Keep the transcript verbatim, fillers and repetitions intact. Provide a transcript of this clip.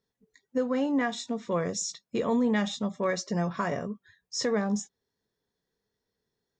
The Wayne National Forest, the only national forest in Ohio, surrounds